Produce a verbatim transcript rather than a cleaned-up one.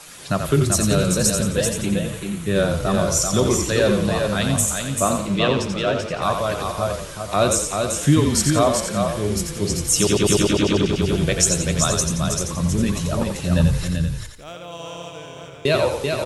knapp fünfzehn Jahre Invest im Westing, der damals Global Player Nummer eins Bank im Währungsbereich gearbeitet hat, als, als Führungskraft in Führungsposition wechseln die meisten unserer Community auch kennen. Der auch, der auch